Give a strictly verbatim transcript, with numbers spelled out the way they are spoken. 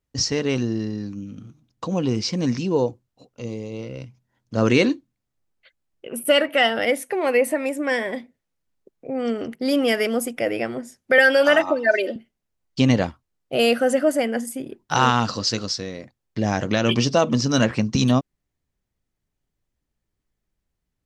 ser el, ¿cómo le decían el Divo? Eh, ¿Gabriel? Cerca, es como de esa misma mm, línea de música, digamos. Pero no, no era Juan Ah, Gabriel. ¿quién era? Eh, José José, no sé si... eh, Ah, José José. Claro, claro, pero yo estaba pensando en argentino.